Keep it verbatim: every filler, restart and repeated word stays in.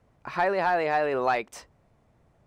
highly, highly, highly liked